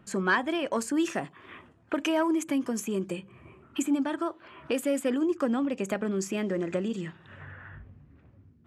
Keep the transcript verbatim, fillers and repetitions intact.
su madre o su hija, porque aún está inconsciente. Y sin embargo, ese es el único nombre que está pronunciando en el delirio.